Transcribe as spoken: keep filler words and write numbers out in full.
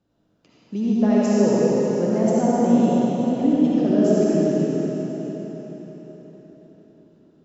Lee Dai-soh, Vanessa Mae, Henry Nicholas Ridley.